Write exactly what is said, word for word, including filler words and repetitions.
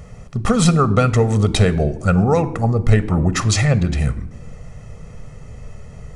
The prisoner bent over the table and wrote on the paper which was handed him.